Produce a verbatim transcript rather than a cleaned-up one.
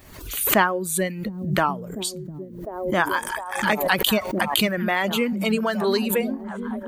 thousand dollars. Now, I, I, I can't I can't imagine anyone leaving